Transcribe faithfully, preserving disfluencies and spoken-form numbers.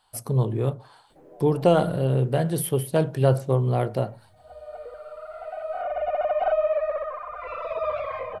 baskın oluyor. Burada e, bence sosyal platformlarda